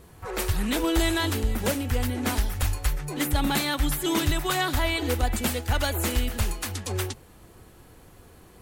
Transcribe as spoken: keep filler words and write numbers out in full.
ne bolena le bone byanena le tsamaya bosiu le boya hae le batho le ka ba tsebe